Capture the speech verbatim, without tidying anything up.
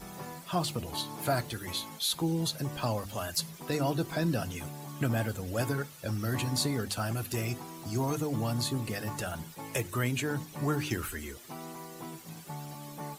Hospitals, factories, schools, and power plants, they all depend on you. No matter the weather, emergency, or time of day, you're the ones who get it done. At Grainger, we're here for you.